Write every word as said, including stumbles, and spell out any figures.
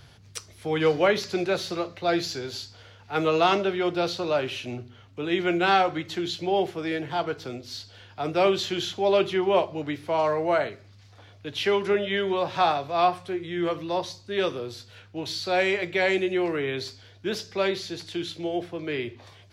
For your waste and desolate places and the land of your desolation will even now be too small for the inhabitants, and those who swallowed you up will be far away. The children you will have after you have lost the others will say again in your ears, this place is too small for me.